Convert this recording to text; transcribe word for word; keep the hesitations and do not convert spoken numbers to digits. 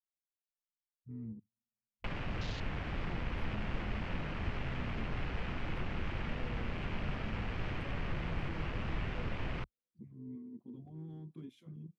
うん。そうですね。うん。ちょっとこう、どちらかと言いますと、うーん、子供と一緒に